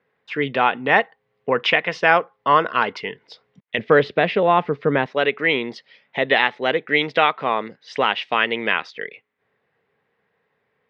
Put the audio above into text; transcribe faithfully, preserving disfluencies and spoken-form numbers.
three dot net or check us out on iTunes. And for a special offer from Athletic Greens, head to athletic greens dot com slash finding mastery.